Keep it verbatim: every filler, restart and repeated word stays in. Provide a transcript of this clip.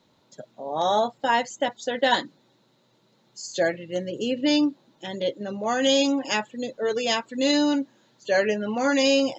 till all five steps are done. Start it in the evening, end it in the morning, afternoon, early afternoon, start it in the morning,